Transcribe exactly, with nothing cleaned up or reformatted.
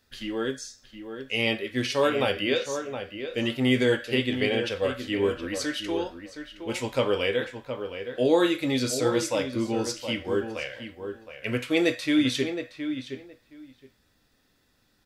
keywords, keywords. And if you're short on ideas, short on ideas, then you can either take advantage of our keyword research tool, which we'll cover later, which we'll cover later, or you can use a service like Google's Keyword Planner. In between the two, you should, the two, you should.